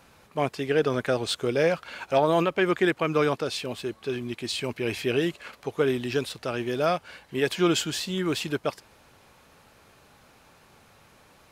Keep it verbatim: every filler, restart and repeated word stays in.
intégré dans un cadre scolaire. Alors on n'a pas évoqué les problèmes d'orientation, c'est peut-être une des questions périphériques, pourquoi les, les jeunes sont arrivés là, mais il y a toujours le souci aussi de partir